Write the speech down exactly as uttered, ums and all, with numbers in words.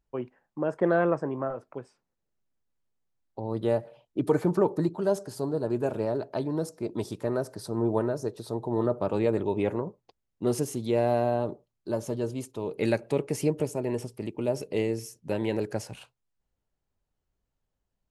Hoy, más que nada las animadas, pues. O ya. Y por ejemplo, películas que son de la vida real, hay unas que, mexicanas que son muy buenas, de hecho son como una parodia del gobierno. No sé si ya las hayas visto. El actor que siempre sale en esas películas es Damián Alcázar.